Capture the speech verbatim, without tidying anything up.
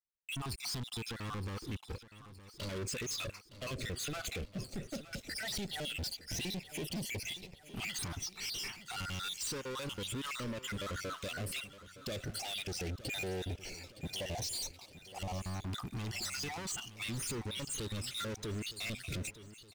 I would say so. Okay, so that's good. See, fifty fifty. Uh, so, anyways, we don't know much about it, but I think Doctor Cloud is a good guest. Um, maybe sales, you for once, they're going to start the reaction.